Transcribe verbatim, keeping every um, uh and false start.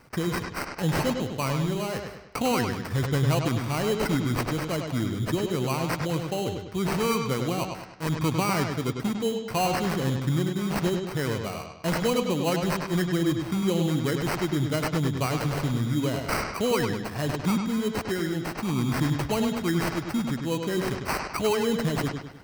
and simplifying your life. Corient has been helping high achievers just like you enjoy their lives more fully, preserve their wealth, and provide for the people, causes, and communities they care about. As one of the largest integrated fee-only registered investment advisors in the U S, Corient has deeply experienced teams in twenty-three strategic locations. Corient has